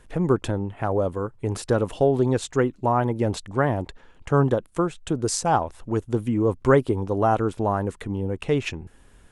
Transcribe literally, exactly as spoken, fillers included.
Pemberton, however, instead of holding a straight line against Grant, turned at first to the south with the view of breaking the latter's line of communication.